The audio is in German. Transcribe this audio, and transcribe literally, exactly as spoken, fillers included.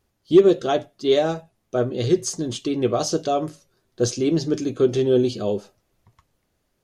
Hierbei treibt der beim Erhitzen entstehende Wasserdampf das Lebensmittel kontinuierlich auf.